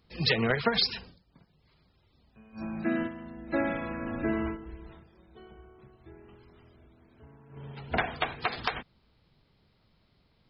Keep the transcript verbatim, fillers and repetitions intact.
January first.